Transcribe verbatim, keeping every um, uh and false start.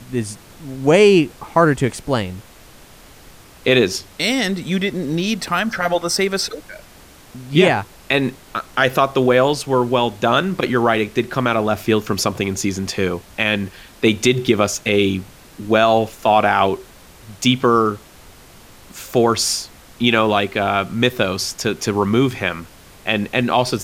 is way harder to explain. It is. And you didn't need time travel to save Ahsoka. Yeah. yeah. And I thought the whales were well done, but you're right, it did come out of left field from something in season two. And they did give us a well thought out, deeper Force, you know, like uh, mythos to, to remove him. And and also